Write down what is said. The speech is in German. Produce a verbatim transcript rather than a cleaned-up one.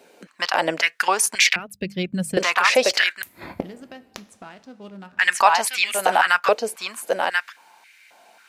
mit einem der größten Staatsbegräbnisse der Geschichte. Elisabeth die Zweite wurde nach einem Gottesdienst in einer Gottesdienst in einer